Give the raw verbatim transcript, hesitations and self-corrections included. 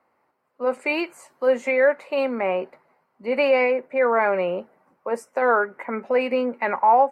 Laffite's Ligier teammate Didier Pironi was third, completing an all